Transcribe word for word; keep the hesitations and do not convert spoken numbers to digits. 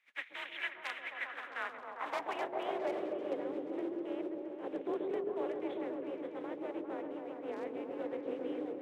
And therefore you feel when you see announcements came, uh, the socialist politicians, be it the Samajwadi Party, be it the R J D or the J D S,